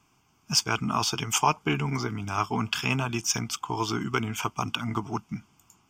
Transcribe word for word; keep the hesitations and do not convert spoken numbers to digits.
Es werden außerdem Fortbildungen, Seminare und Trainer-Lizenzkurse über den Verband angeboten.